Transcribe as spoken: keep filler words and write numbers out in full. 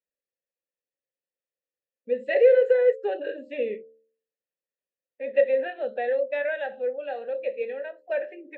¿En serio no sabes conducir? ¿Y te piensas montar un carro a la Fórmula uno que tiene una fuerza increíble?